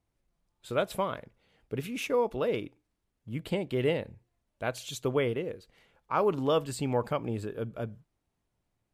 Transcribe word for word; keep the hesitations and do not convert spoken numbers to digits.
So that's fine. But if you show up late, you can't get in. That's just the way it is. I would love to see more companies, a, a